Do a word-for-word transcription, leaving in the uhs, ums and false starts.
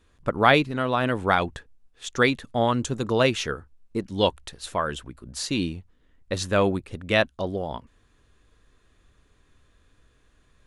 But right in our line of route, straight on to the glacier, it looked, as far as we could see, as though we could get along.